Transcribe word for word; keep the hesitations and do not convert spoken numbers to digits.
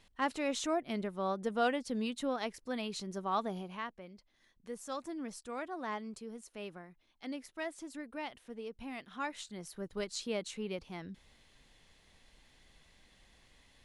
After a short interval devoted to mutual explanations of all that had happened, the Sultan restored Aladdin to his favor and expressed his regret for the apparent harshness with which he had treated him.